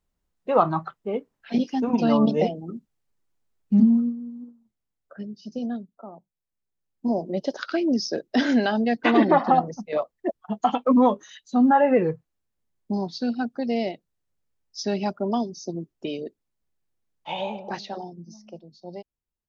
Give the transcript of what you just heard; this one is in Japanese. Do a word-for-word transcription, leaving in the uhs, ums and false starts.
ではなくて、海岸海沿いの上。みたいなうーん感じで、なんか、もうめっちゃ高いんです。何百万もするんですよ。もう、そんなレベル。もう数泊で数百万するっていうへえ。場所なんですけど、それ